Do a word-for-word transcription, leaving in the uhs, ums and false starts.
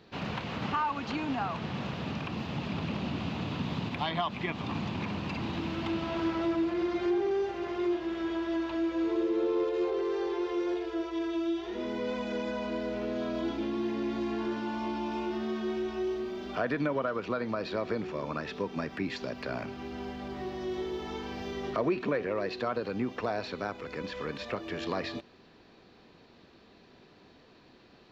How would you know? I helped give them. I didn't know what I was letting myself in for when I spoke my piece that time. A week later, I started a new class of applicants for instructor's license.